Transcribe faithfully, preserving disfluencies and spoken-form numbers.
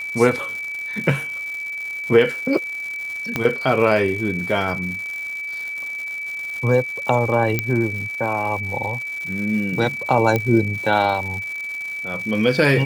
เว็บ เว็บ เว็บอะไรหื่นกาม เว็บอะไรหื่นกามเหรอ อืม เว็บอะไรหื่นกาม ครับ มันไม่ใช่ อื